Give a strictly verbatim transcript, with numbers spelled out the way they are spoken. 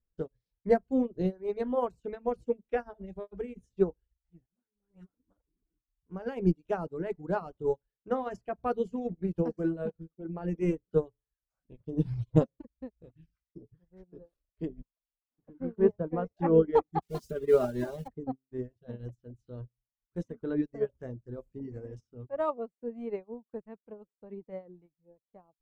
mi, appunto, eh, mi ha morso, mi ha morso un cane, Fabrizio. Ma l'hai medicato, l'hai curato? No, è scappato subito quel, quel maledetto. Questo è il massimo che ti possa arrivare, eh? Quindi, cioè, nel senso, questa è quella più divertente, le ho finite adesso. Però posso dire, comunque, sempre lo storytelling, chiaro.